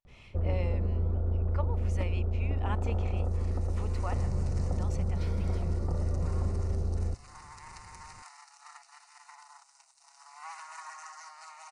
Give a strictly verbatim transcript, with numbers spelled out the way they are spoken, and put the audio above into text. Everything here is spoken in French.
Hem, comment vous avez pu intégrer vos toiles dans cette architecture?